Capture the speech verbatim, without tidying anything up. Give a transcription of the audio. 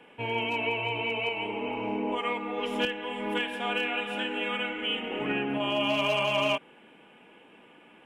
Propuse confesare al Señor mi culpa.